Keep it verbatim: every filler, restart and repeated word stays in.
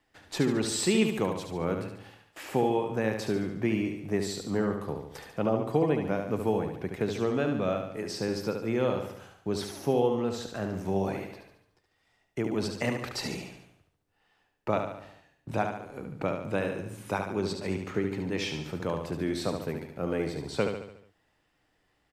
to receive God's word for there to be this miracle. And I'm calling that the void, because remember, it says that the earth was formless and void. It was empty. But that, but that, that was a precondition for God to do something amazing. So